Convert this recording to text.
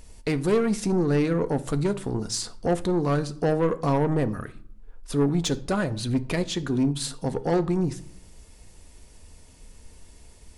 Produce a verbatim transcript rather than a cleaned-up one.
A very thin layer of forgetfulness often lies over our memory, through which at times we catch a glimpse of all beneath.